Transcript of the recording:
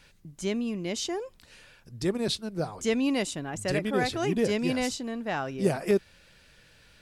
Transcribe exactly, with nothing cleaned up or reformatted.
Diminution? Diminution in value. Diminution. I said Diminution. It correctly? You did, diminution yes. in value. Yeah. It,